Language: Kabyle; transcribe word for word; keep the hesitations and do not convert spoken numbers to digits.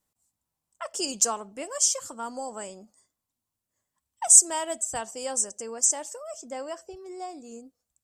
Ad k-yeǧǧ Rebbi a ccix d amuḍin. Asmi ara d-terr tyaẓiḍt i wasertu, ad k-d-awiɣ timellalin.